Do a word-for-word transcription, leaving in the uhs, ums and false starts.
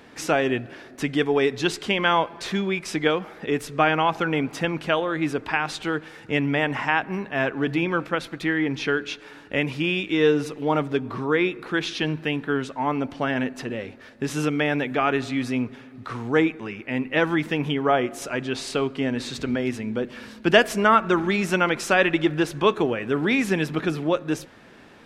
Excited to give away. It just came out two weeks ago. It's by an author named Tim Keller. He's a pastor in Manhattan at Redeemer Presbyterian Church, and he is one of the great Christian thinkers on the planet today. This is a man that God is using greatly, and everything he writes, I just soak in. It's just amazing. But, but that's not the reason I'm excited to give this book away. The reason is because what this